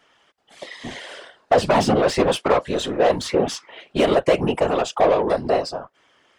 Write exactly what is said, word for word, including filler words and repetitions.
Es basa en les seves pròpies vivències i en la tècnica de l'escola holandesa.